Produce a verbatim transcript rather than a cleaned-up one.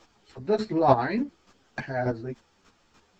So this line has a